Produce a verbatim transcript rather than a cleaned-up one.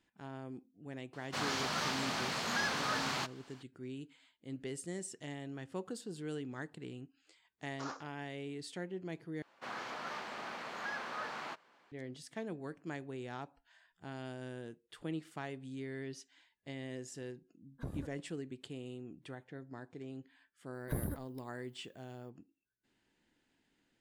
um, when I graduated from university uh, with a degree in business, and my focus was really marketing. And I started my career there and just kind of worked my way up, uh, twenty-five years. As a, eventually became director of marketing for a large uh,